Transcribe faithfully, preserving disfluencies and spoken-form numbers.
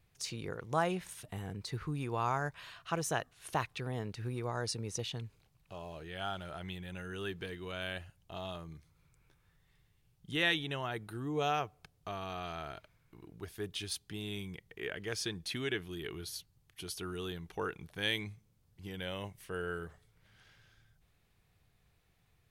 to your life and to who you are? How does that factor in to who you are as a musician? Oh, yeah. No, I mean, in a really big way. Um, yeah, you know, I grew up uh, with it just being, I guess intuitively, it was just a really important thing, you know, for